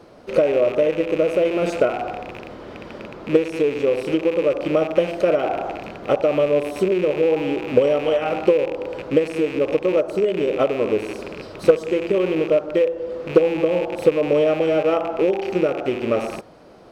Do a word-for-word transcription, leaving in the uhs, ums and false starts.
機会を与えてくださいました。メッセージをすることが決まった日から頭の隅の方にもやもやとメッセージのことが常にあるのです。そして今日に向かってどんどんそのもやもやが大きくなっていきます。